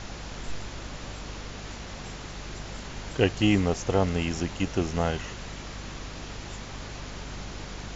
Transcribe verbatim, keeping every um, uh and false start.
какие иностранные языки ты знаешь